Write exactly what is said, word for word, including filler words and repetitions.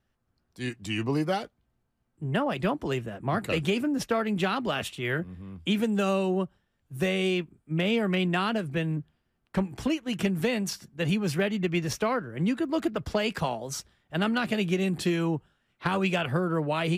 Do you, do you believe that? No, I don't believe that, Mark. Okay. They gave him the starting job last year, mm-hmm. even though they may or may not have been completely convinced that he was ready to be the starter. And you could look at the play calls, and I'm not going to get into how he got hurt or why he